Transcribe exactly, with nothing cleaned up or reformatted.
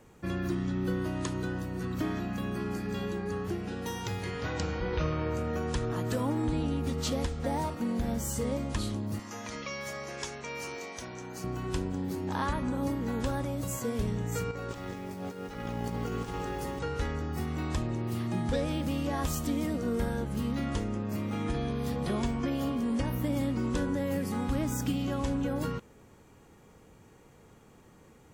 I don't need to check that message. I know what it says. Baby, I still love you. Don't mean nothing when there's whiskey on your